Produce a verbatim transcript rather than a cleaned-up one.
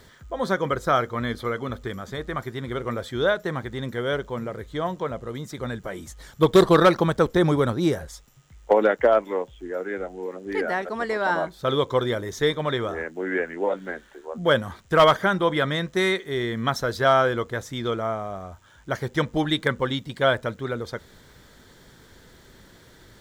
Vamos a conversar con él sobre algunos temas, ¿eh? temas que tienen que ver con la ciudad, temas que tienen que ver con la región, con la provincia y con el país. Doctor Corral, ¿cómo está usted? Muy buenos días. Hola Carlos y Gabriela, muy buenos días. ¿Qué tal? ¿Cómo le va? Saludos cordiales, ¿eh? ¿Cómo le va? Bien, muy bien, igualmente. igualmente. Bueno, trabajando obviamente, eh, más allá de lo que ha sido la, la gestión pública en política a esta altura, los